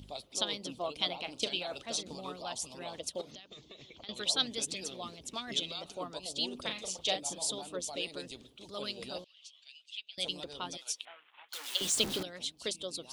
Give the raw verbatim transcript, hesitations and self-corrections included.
Signs of volcanic activity are present more or less throughout its whole depth, and for some distance along its margin in the form of steam cracks, jets of sulfurous vapor, glowing cones, accumulating deposits, acicular crystals of